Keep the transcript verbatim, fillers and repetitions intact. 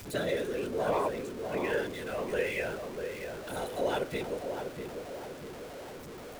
tell you, there's a lot of things going on. You know, they, uh, they uh, a lot of people, a lot of people.